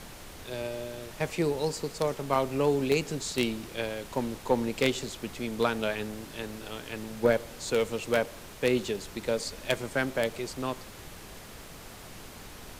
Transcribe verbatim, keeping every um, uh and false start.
Uh, have you also thought about low latency uh, com communications between Blender and and uh, and web servers, web pages? Because FFmpeg is not